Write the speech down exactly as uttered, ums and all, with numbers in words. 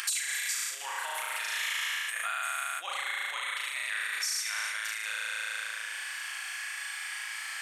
experience more conflict. Yeah. Uh, what you what you're getting at here is, you know, the idea that